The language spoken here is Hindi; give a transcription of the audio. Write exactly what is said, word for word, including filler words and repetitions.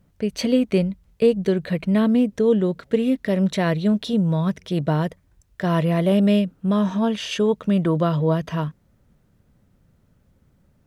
पिछले दिन एक दुर्घटना में दो लोकप्रिय कर्मचारियों की मौत के बाद कार्यालय में माहौल शोक में डूबा हुआ था।